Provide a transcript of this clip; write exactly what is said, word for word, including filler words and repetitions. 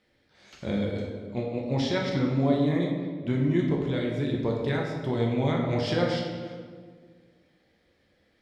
Euh, on, on, on cherche le moyen de mieux populariser les podcasts. Toi et moi, on cherche